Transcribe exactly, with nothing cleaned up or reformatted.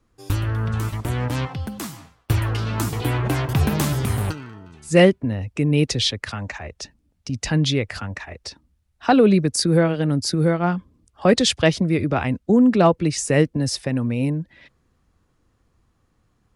Seltene genetische Krankheit, die Tangier-Krankheit. Hallo liebe Zuhörerinnen und Zuhörer, heute sprechen wir über ein unglaublich seltenes Phänomen,